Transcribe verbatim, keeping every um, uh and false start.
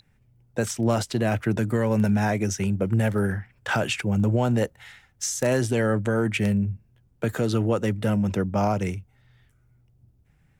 that's lusted after the girl in the magazine but never touched one, the one that says they're a virgin because of what they've done with their body.